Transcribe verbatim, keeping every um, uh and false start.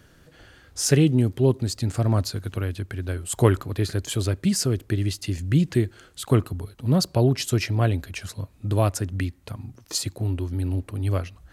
среднюю плотность информации, которую я тебе передаю. Сколько? Вот если это все записывать, перевести в биты, сколько будет? У нас получится очень маленькое число. двадцать бит там, в секунду, в минуту, неважно.